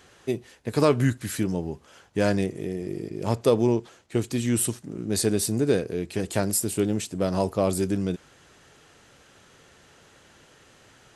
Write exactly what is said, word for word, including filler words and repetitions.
Ne kadar büyük bir firma bu. Yani e, hatta bunu Köfteci Yusuf meselesinde de e, kendisi de söylemişti. Ben halka arz edilmedi.